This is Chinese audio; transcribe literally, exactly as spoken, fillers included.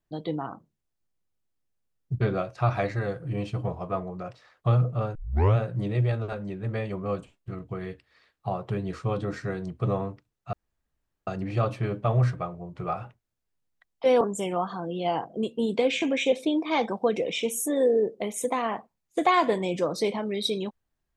的，对吗？对的，它还是允许混合办公的。呃呃，我问你那边的，你那边有没有就是关于，哦，对，你说就是你不能啊、你必须要去办公室办公，对吧？对我们金融行业，你你的是不是 FinTech 或者是四呃四大四大的那种？所以他们允许你